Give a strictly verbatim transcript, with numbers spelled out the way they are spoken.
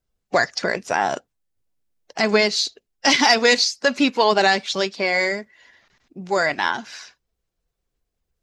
work towards that. I wish I wish the people that actually care were enough.